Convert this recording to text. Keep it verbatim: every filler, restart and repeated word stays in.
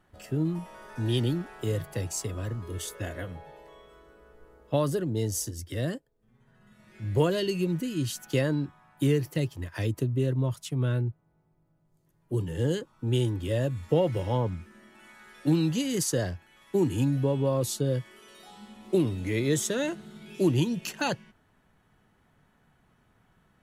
Kun mening ertaksevar do'stlarim. Hozir men sizga bolaligimda eshitgan ertakni aytib bermoqchiman. Uni menga bobom, unga esa uning bobosi, unga esa uning kat